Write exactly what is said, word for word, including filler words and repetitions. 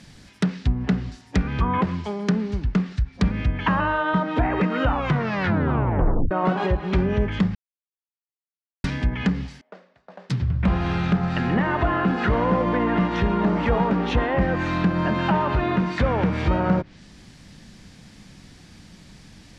I pray with love. Don't admit. And now I'm growing to your chest, and up it goes my